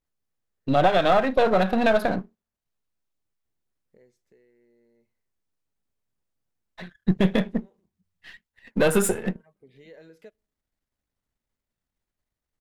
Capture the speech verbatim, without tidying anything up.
¿No era menor ahorita con esta generación? Este. No, No sé si- bueno, pues sí, es que